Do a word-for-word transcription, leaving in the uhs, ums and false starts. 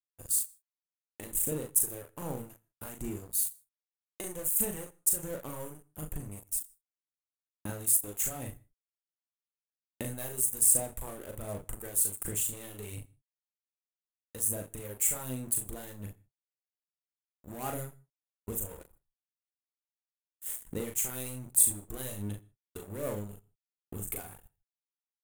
and fit it to their own ideals, and to fit it to their own opinions. At least they'll try. And that is the sad part about progressive Christianity, is that they are trying to blend water with oil. They are trying to blend the world with God.